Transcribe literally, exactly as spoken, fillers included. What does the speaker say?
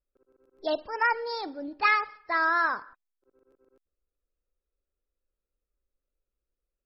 예쁜 언니, 문자 왔어.